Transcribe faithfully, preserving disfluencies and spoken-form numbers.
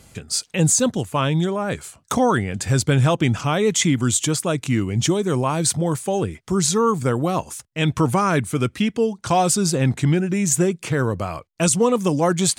and simplifying your life. Corient has been helping high achievers just like you enjoy their lives more fully, preserve their wealth, and provide for the people, causes, and communities they care about. As one of the largest